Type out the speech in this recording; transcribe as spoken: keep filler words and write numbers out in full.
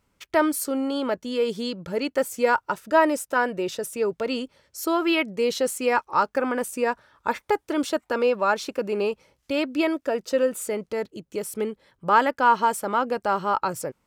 अष्टम सुन्नी मतीयैः भरितस्य अफ्घानिस्तान् देशस्य उपरि सोवियट् देशस्य आक्रमणस्य अष्टत्रिंशत् तमे वार्षिकदिने टेब्यन् कल्चरल् सेण्टर् इत्यस्मिन् बालकाः समागताः आसन्।